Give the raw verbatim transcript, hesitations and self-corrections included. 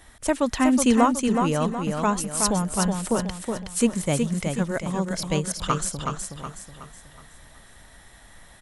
Several times he lost the wheel across the swamp on foot, zigzagging to cover all the space possible.